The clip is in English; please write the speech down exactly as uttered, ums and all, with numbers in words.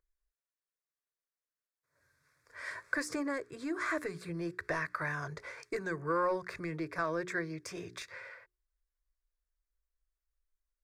Christina, you have a unique background in the rural community college where you teach.